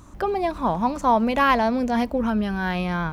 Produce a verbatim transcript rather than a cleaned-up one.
ก็มันยังหอห้องซ้อมไม่ได้แล้วมึงจะให้กูทำยังไงอ่ะ